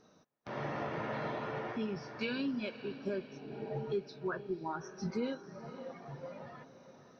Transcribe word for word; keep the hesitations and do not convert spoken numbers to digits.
He's doing it because it's what he wants to do.